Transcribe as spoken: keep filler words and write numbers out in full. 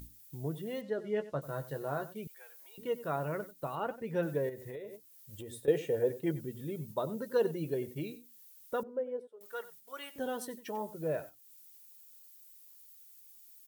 मुझे जब यह पता चला कि गर्मी के कारण तार पिघल गए थे, जिससे शहर की बिजली बंद कर दी गई थी, तब मैं यह सुनकर बुरी तरह से चौंक गया।